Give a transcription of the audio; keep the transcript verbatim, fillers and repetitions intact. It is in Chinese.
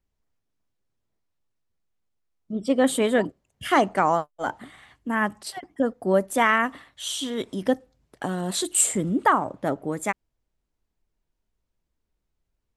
你这个水准太高了。那这个国家是一个呃是群岛的国家。